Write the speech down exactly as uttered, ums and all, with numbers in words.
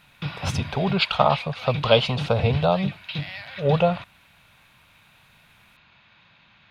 dass die Todesstrafe Verbrechen verhindern oder